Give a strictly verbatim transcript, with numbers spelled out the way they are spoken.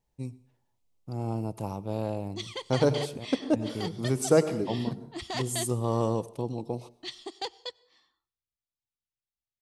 انا تعبان. مش قادر. بتتسكلت. هما بالظبط هما جم.